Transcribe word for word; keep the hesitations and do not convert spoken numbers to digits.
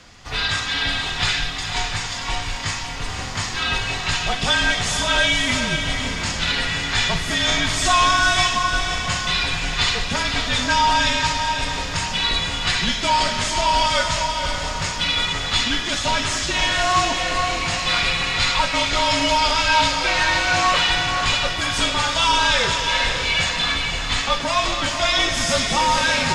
I can't explain, I feel inside, I can't deny, you don't start, you just like still, I don't know what I feel, a piece of my life, I probably face some time.